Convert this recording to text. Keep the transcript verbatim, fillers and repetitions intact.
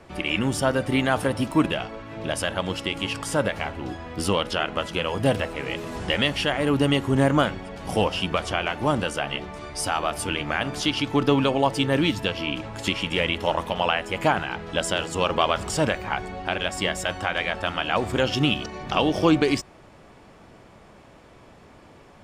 ترین و سادەترین ئافرەتی کووردە لەسەر هەموو شتێکیش قسە دەکات و زۆر جار بەجگەرەوە دەردەکەوێت. دەمێک شاعر و دەمێک هونەرمەند خۆشی بە چالاکوان دەزانێت. ساوات سولەیمان کچێکی کوردە و لە وڵاتی نەرویج دەژی، کچێکی دیاری تۆڕە کۆمەڵایەتیەکانە، لەسەر زۆر بابەت قسە دەکات، هەر لە سیاسەت تا دەگاتە مەلا و فرەژنی. ئەو خۆی بە